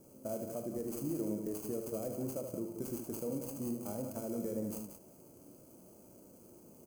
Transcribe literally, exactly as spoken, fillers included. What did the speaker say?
Bei der Kategorisierung des C O zwei Fußabdrucks ist besonders die Einteilung der